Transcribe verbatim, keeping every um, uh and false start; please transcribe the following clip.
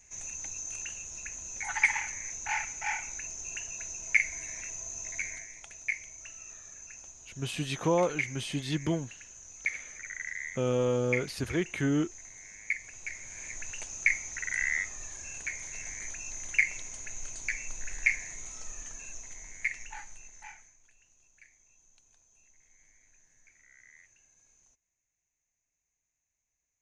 Je me suis dit quoi? Je me suis dit bon, euh, c'est vrai que